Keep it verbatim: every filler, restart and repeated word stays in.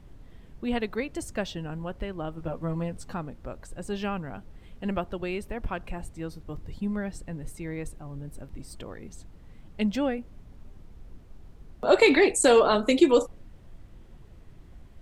We had a great discussion on what they love about romance comic books as a genre, and about the ways their podcast deals with both the humorous and the serious elements of these stories. Enjoy! Okay, great. So um, thank you both